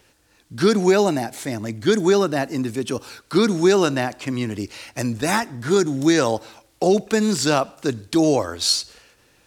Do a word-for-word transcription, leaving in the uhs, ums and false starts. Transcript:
Goodwill in that family, goodwill in that individual, goodwill in that community. And that goodwill opens up the doors